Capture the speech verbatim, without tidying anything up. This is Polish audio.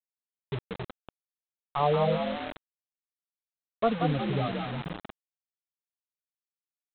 ale bardziej naturalnie.